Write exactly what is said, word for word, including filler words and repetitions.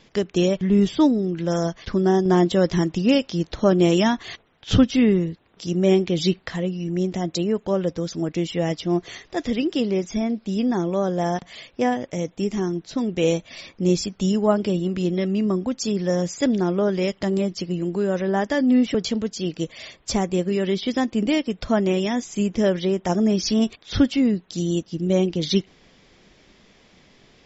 급대 류송了图呢南州谈第个托呢呀出去几面个日卡的渔民他只有过了都是我最需要穷但他人给了钱地拿落了呀呃地堂冲别那些地王个因比那民蒙古籍了什么拿落来刚才这个用过要了但女学全部这个差点个要的学生顶的个托呢呀西特热当那些出去几几面个日